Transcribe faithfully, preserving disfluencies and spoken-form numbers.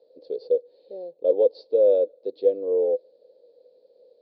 into it. So, yeah. like, what's the the general